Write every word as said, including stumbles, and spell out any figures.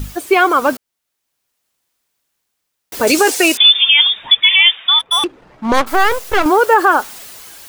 तस्याम् अवग परिवर्तयति महान् प्रमोदः।